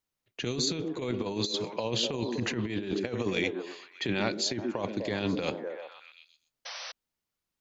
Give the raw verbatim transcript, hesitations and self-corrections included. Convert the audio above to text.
Joseph Goebbels also contributed heavily to Nazi propaganda.